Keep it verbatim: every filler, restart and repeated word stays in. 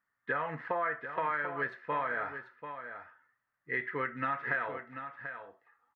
Don't fight fire with fire. It would not help.